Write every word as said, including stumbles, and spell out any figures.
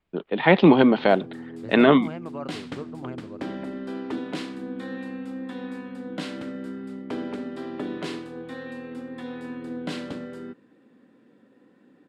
الحاجات المهمة فعلا. بس دورهم انما مهم برضه، دورهم مهم برضه.